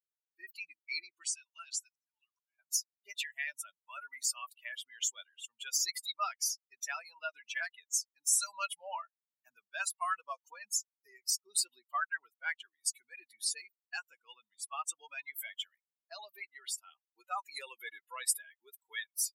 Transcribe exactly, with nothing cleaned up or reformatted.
fifty to eighty percent less than similar brands. Get your hands on buttery soft cashmere sweaters from just sixty bucks, Italian leather jackets, and so much more. And the best part about Quince, they exclusively partner with factories committed to safe, ethical, and responsible manufacturing. Elevate your style without the elevated price tag with Quince.